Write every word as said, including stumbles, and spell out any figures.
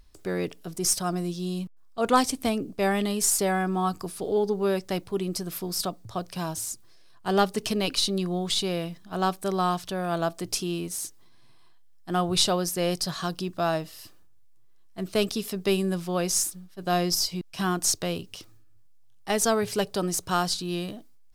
spirit of this time of the year. I would like to thank Berenice, Sarah and Michael for all the work they put into the Full Stop podcast. I love the connection you all share. I love the laughter. I love the tears. And I wish I was there to hug you both. And thank you for being the voice for those who can't speak. As I reflect on this past year,